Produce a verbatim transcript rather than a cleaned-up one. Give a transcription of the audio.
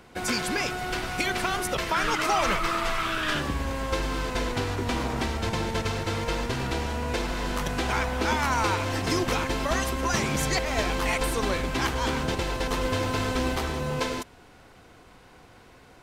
Teach me. Here comes the final corner. You got first place. Yeah, excellent.